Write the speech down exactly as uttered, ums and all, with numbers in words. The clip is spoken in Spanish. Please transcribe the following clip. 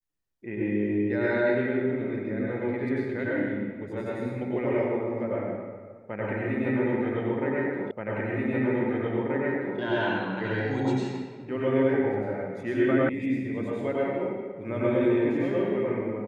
eh, ya ellos pues, ya no lo quieren escuchar y pues hacen un poco la voz para, para que entiendan lo que es lo correcto, para que entiendan lo que es lo correcto, Claro, para que le pero escuches. yo lo dejo, o sea, si él va y dice que va a su cuarto, pues nada más le digo, sí, soy, bueno,